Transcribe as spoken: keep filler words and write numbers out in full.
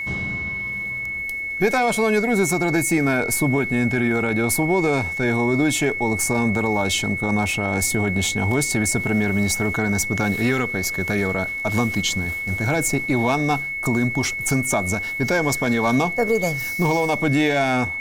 Вітаю вас, шановні друзі, це традиційне суботнє інтерв'ю Радіо Свобода та його ведучий Олександр Лащенко. Наша сьогоднішня гостя, віце-прем'єр-міністр України з питань європейської та євроатлантичної інтеграції Іванна Климпуш-Цинцадзе. Вітаємо вас, пані Іванно. Добрий день. Ну, головна подія